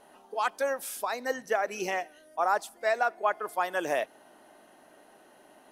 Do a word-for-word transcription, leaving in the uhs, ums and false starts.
Quarter final जारी है और आज पहला क्वार्टर फाइनल है।